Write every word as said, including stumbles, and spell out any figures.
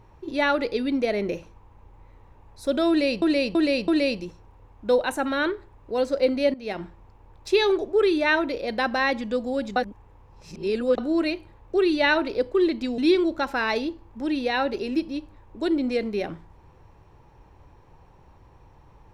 yawde e windere nde so dow leydi leydi leydi dow asaman wala so e nder ndiyam cewngu ɓuri yawde e dabaji dogoji leeluwo buure ɓuri yawde e kulle diw lingu kafayi ɓuri yawde e liɗɗi gondi nder ndiyam